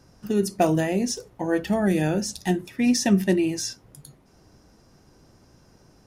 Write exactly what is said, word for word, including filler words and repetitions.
It includes ballets, oratorios, and three symphonies.